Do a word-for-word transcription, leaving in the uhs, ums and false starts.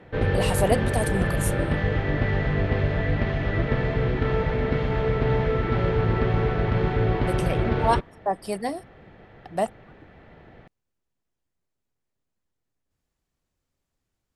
الحفلات بتاعت ام كلثوم. بتلاقيها واقفه كده بس.